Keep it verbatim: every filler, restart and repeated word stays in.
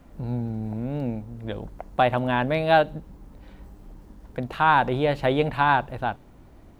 อืมเดี๋ยวไปทำงานไม่งั้นก็เป็นทาสไอ้เหี้ยใช้เยี่ยงทาสไอ้สัตว์